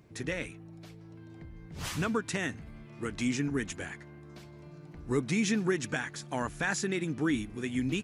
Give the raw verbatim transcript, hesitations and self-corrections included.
today. Number ten. Rhodesian Ridgeback. Rhodesian Ridgebacks are a fascinating breed with a unique